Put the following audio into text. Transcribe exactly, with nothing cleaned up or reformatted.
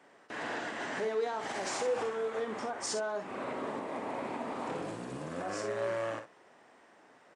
Here we have a Subaru Impreza. That's it.